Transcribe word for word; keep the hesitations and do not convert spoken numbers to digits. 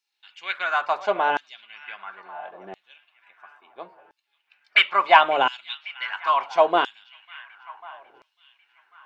Cioè quella da torcia umana, andiamo nel bioma del, del Nether, che fa figo, e proviamo l'arma della torcia umana.